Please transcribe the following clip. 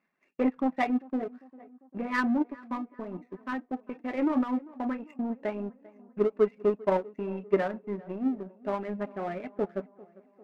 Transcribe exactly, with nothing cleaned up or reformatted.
eles conseguem tipo, ganhar muito fã com isso, sabe? Porque, querendo ou não, como a gente não tem grupos de K-pop grandes vindo, pelo menos naquela época,